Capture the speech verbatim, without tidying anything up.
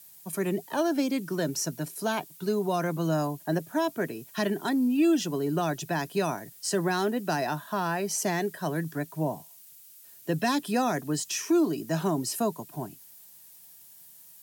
offered an elevated glimpse of the flat blue water below, and the property had an unusually large backyard surrounded by a high sand-colored brick wall. The backyard was truly the home's focal point.